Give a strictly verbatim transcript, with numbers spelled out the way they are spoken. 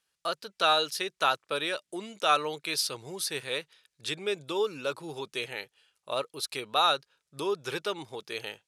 अत ताल से तात्पर्य उन तालों के समूह से है जिनमें दो लघु होते हैं और उसके बाद दो धृतम होते हैं।